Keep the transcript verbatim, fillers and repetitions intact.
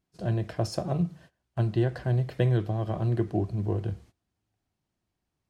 Eine Kasse an, an der keine Quengelware angeboten wurde.